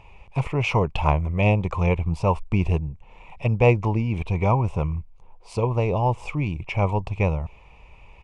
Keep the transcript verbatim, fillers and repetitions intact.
After a short time the man declared himself beaten, and begged leave to go with them, so they all three travelled together.